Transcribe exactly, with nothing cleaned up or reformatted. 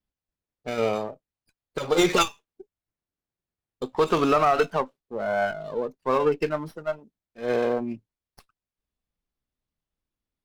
آه. طب ايه، طب الكتب اللي انا قريتها في آه، وقت فراغي كده مثلا، آم،